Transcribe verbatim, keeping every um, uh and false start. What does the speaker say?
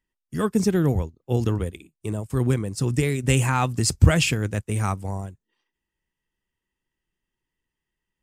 you're considered old, old already, you know, for women. So they they have this pressure that they have on